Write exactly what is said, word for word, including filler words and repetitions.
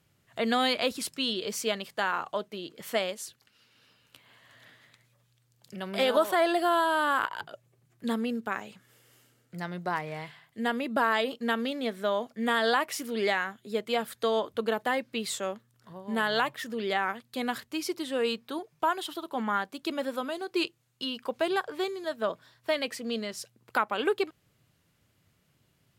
ενώ έχεις πει εσύ ανοιχτά ότι θες. Νομίζω... Εγώ θα έλεγα να μην πάει. Να μην πάει, ε. Να μην πάει, να μείνει εδώ, να αλλάξει δουλειά, γιατί αυτό τον κρατάει πίσω. Oh. Να αλλάξει δουλειά και να χτίσει τη ζωή του πάνω σε αυτό το κομμάτι και με δεδομένο ότι η κοπέλα δεν είναι εδώ. Θα είναι έξι μήνες κάπου αλλού και...